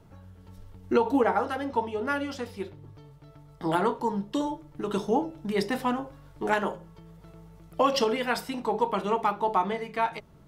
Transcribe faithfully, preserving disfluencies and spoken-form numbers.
Locura, ganó también con Millonarios, es decir, ganó con todo lo que jugó. Di Stéfano ganó ocho ligas, cinco Copas de Europa, Copa América.